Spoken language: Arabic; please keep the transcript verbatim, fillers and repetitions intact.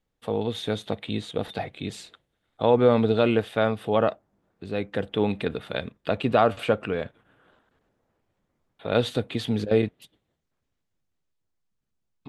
فببص يا اسطى كيس، بفتح الكيس، هو بيبقى متغلف فاهم في ورق زي الكرتون كده فاهم، انت اكيد عارف شكله يعني. فيا اسطى الكيس مزيت.